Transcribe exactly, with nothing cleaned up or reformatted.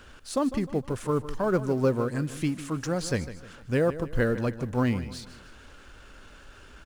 Some people prefer part of the liver and feet for dressing. They are prepared like the brains.